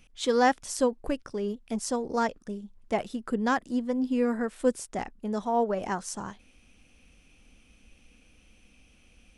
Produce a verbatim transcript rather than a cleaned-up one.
She left so quickly and so lightly that he could not even hear her footstep in the hallway outside.